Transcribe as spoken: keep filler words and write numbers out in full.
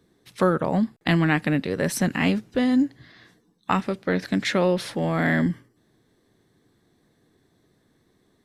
fertile and we're not going to do this. And I've been off of birth control for